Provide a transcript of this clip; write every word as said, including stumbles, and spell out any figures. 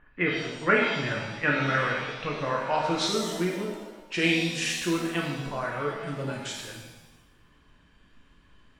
If great men in America took our offices, we would change to an empire in the next ten.